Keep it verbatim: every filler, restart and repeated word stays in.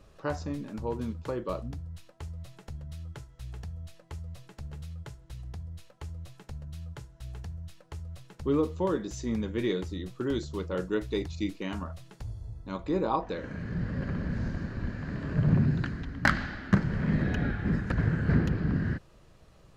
pressing and holding the play button. We look forward to seeing the videos that you produce with our Drift H D camera. Now get out there.